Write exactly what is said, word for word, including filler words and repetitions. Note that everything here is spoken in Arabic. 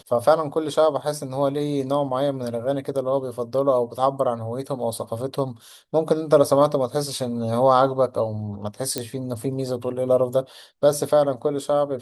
ففعلا كل شعب بحس ان هو ليه نوع معين من الاغاني كده اللي هو بيفضله او بتعبر عن هويتهم او ثقافتهم. ممكن انت لو سمعته ما تحسش ان هو عاجبك او ما تحسش فيه انه فيه ميزه تقول ايه القرف ده. بس فعلا كل شعب